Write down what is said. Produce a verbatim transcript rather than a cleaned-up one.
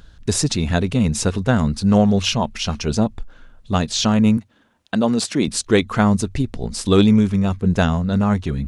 The city had again settled down to normal, shop shutters up, lights shining, and on the streets great crowds of people slowly moving up and down and arguing.